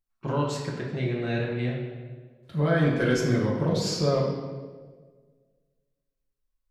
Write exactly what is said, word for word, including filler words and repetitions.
пророческата книга на Еремия? Това е интересният въпрос.